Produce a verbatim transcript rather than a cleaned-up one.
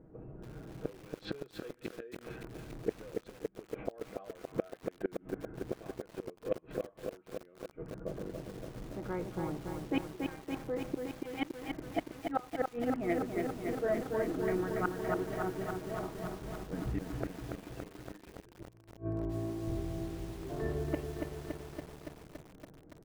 So it says safety tape, you know, so it puts the hard dollars back into the pockets of, of the stockholders and the owners of the company. That's a great point. Thank, thank, thank for you for being here. It's super important when we're going to have Thank you.